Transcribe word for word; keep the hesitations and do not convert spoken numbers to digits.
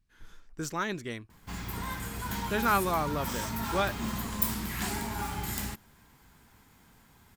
This Lions game. There's not a lot of love there. What?